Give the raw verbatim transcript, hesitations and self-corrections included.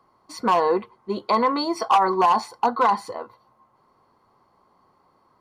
In this mode, the enemies are less aggressive.